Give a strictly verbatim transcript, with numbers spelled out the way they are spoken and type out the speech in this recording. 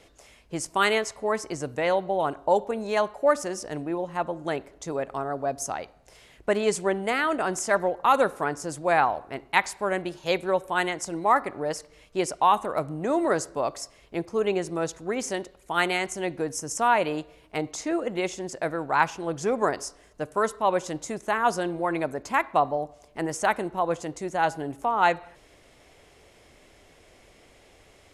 His finance course is available on Open Yale Courses, and we will have a link to it on our website. But he is renowned on several other fronts as well. An expert on behavioral finance and market risk, he is author of numerous books, including his most recent Finance in a Good Society and two editions of Irrational Exuberance, the first published in two thousand, Warning of the Tech Bubble, and the second published in two thousand five,